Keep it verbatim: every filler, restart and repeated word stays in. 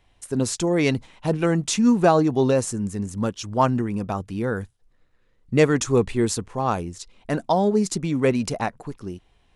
The Nestorian had learned two valuable lessons in his much wandering about the earth: never to appear surprised, and always to be ready to act quickly.